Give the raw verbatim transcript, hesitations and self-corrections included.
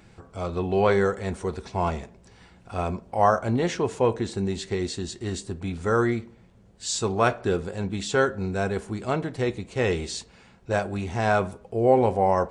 uh, the lawyer and for the client. Um, our initial focus in these cases is to be very selective and be certain that if we undertake a case, that we have all of our